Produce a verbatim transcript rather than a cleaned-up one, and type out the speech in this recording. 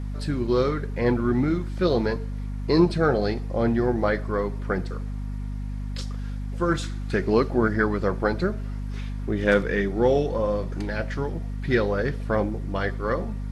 to load and remove filament internally on your micro printer. First, take a look. We're here with our printer. We have a roll of natural P L A from Micro.